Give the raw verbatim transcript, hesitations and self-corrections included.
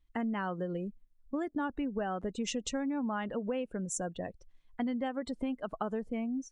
And now, Lily, will it not be well that you should turn your mind away from the subject, and endeavour to think of other things?